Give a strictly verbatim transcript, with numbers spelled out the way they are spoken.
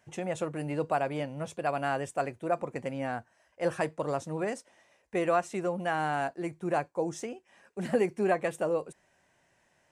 y me ha sorprendido para bien. No esperaba nada de esta lectura porque tenía el hype por las nubes, pero ha sido una lectura cozy, una lectura que ha estado